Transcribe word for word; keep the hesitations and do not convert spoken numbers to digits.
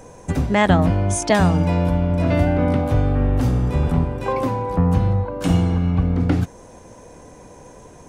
metal, stone.